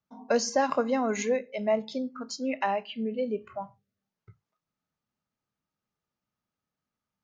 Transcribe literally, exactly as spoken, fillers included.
All-Star revient au jeu et Malkin continue à accumuler les points.